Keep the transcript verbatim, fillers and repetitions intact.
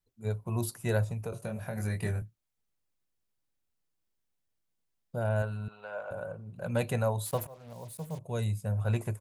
فلوس كتير عشان تقدر تعمل حاجة زي كده. فالأماكن أو السفر أو السفر كويس يعني بيخليك